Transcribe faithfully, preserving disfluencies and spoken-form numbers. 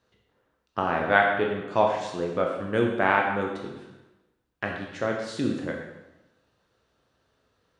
"I've acted incautiously, but from no bad motive," and he tried to soothe her.